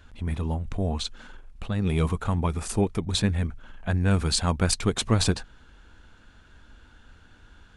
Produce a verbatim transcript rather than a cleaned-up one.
He made a long pause, plainly overcome by the thought that was in him, and nervous how best to express it.